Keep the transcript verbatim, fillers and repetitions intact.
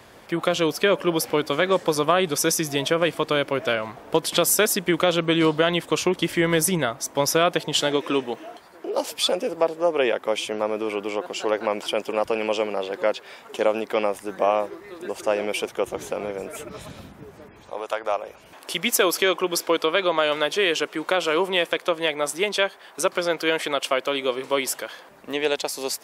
Piłkarze łódzkiego klubu sportowego pozowali do sesji zdjęciowej fotoreporterom. Podczas sesji piłkarze byli ubrani w koszulki firmy Zina, sponsora technicznego klubu. No, sprzęt jest bardzo dobrej jakości, mamy dużo, dużo koszulek, mamy sprzętu, na to nie możemy narzekać. Kierownik o nas dba, dostajemy wszystko, co chcemy, więc oby tak dalej. Kibice łódzkiego klubu sportowego mają nadzieję, że piłkarze równie efektownie jak na zdjęciach zaprezentują się na czwartoligowych boiskach. Niewiele czasu